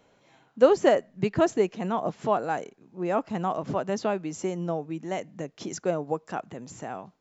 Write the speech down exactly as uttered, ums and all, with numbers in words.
those that because they cannot afford, like we all cannot afford, that's why we say no, we let the kids go and work out themselves